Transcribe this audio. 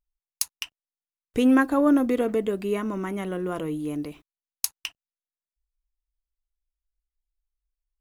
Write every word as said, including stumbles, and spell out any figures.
Piny makawuono biro bedo gi yamo manyalo lwaro yiende.